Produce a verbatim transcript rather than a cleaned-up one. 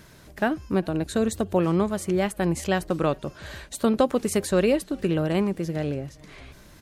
με τον εξόριστο Πολωνό βασιλιά Στανισλάς τον Πρώτο, στον τόπο της εξορίας του, τη Λορένη της Γαλλίας.